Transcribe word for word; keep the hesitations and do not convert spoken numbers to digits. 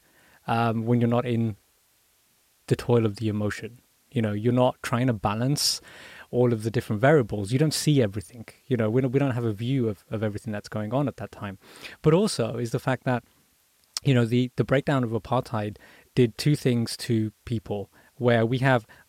um, when you're not in the toil of the emotion. You know, you're not trying to balance all of the different variables. You don't see everything. You know, we don't, we don't have a view of, of everything that's going on at that time. But also is the fact that, you know, the, the breakdown of apartheid did two things to people, where we have